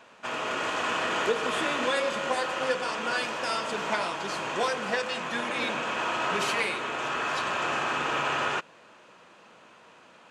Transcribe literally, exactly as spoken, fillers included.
This machine weighs approximately about nine thousand pounds. This is one heavy-duty machine.